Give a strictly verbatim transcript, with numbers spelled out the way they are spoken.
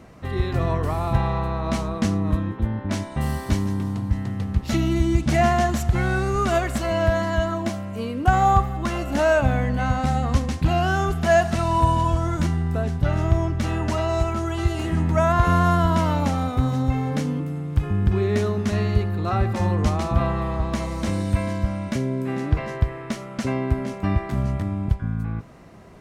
Get around. She can screw herself. Enough with her now. Close the door, but don't you worry. Round, we'll make life alright.